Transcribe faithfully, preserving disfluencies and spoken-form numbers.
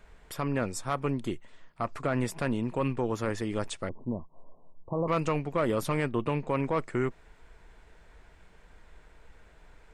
삼 년 사 분기 아프가니스탄 인권보고서에서 이같이 밝히며 탈레반 정부가 여성의 노동권과 교육